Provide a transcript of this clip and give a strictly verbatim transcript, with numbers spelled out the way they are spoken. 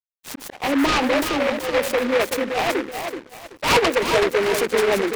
And mom, that's the one that said you had two daddies. That was a crazy thing to do.